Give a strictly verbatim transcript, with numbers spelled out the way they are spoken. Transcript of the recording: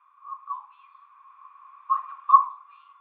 Well, go, Bees. But the Bumblebee